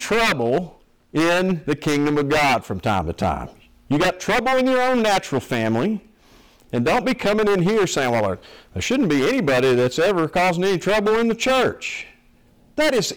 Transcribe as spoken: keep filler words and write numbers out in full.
trouble in the kingdom of God from time to time. You got trouble in your own natural family, and don't be coming in here saying, well, there shouldn't be anybody that's ever causing any trouble in the church. That is